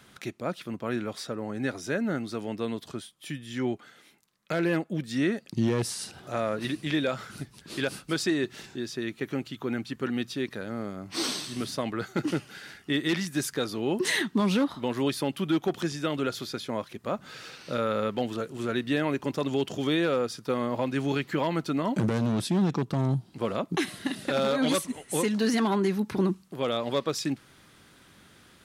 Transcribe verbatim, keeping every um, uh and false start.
Kepa qui va nous parler de leur salon Enerzen. Nous avons dans notre studio Alain Houdier. Yes. Ah, il, il est là. Il a, mais c'est, c'est quelqu'un qui connaît un petit peu le métier quand même, il me semble. Et Élise Descazo. Bonjour. Bonjour, ils sont tous deux coprésidents de l'association Arkepa. Euh, bon, vous, vous allez bien, on est content de vous retrouver. C'est un rendez-vous récurrent maintenant. Eh ben, nous aussi, on est contents. Voilà. Euh, oui, on va, c'est on... le deuxième rendez-vous pour nous. Voilà, on va passer une